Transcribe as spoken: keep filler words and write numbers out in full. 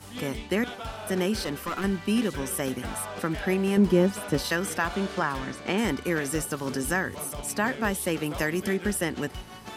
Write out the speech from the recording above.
Their destination for unbeatable savings. From premium gifts to show-stopping flowers and irresistible desserts. Start by saving thirty-three percent with